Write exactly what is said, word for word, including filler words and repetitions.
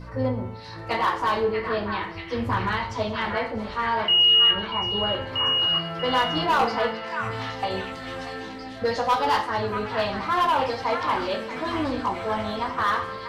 ขึ้นกระดาษทรายยูรีเทนเนี่ยจึงสามารถใช้งานได้คุ้มค่าและมีแทนด้วยค่ะเวลาที่เราใช้โดยเฉพาะกระดาษทรายยูรีเทนถ้าเราจะใช้แผ่นเล็กครึ่งหนึ่งของตัวนี้นะคะ